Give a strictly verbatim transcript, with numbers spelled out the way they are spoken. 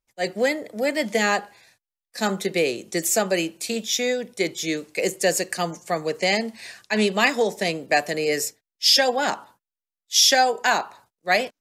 Like when, when did that come to be? Did somebody teach you? Did you, is, does it come from within? I mean, my whole thing, Bethany, is show up, show up, right?